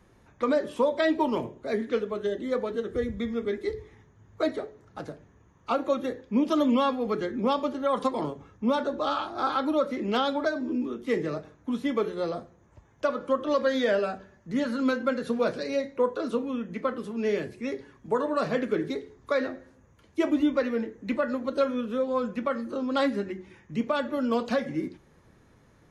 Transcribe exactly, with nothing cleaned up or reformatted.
ତମେ ଶୋ କାହିଁ କରୁନ ଏଗ୍ରିକଲଚର ବଜେଟ୍ ଇଏ ବଜେଟ୍ ବିଭିନ୍ନ କରିକି କହିଛ। ଆଚ୍ଛା ଆଉ କହୁଛେ ନୂତନ ନୂଆ ବଜେଟ୍ ନୂଆ ବଜେଟ୍ର ଅର୍ଥ କ'ଣ? ନୂଆ ତ ଆଗରୁ ଅଛି ନା ଗୋଟେ ଚେଞ୍ଜ ହେଲା କୃଷି ବଜେଟ୍ ହେଲା ତାପରେ ଟୋଟାଲ ପାଇଁ ଇଏ ହେଲା ଡିଏସ୍ଏଲ୍ ମ୍ୟାନେଜମେଣ୍ଟ ସବୁ ଆସିଲା ଏ ଟୋଟାଲ ସବୁ ଡିପାର୍ଟମେଣ୍ଟ ସବୁ ନେଇ ଆସିକି ବଡ଼ ବଡ଼ ହେଡ୍ କରିକି କହିଲ କିଏ ବୁଝି ପାରିବେନି ଡିପାର୍ଟମେଣ୍ଟ ଡିପାର୍ଟମେଣ୍ଟ ନାହିଁ ସେଠି ଡିପାର୍ଟମେଣ୍ଟ ନଥାଇକିରି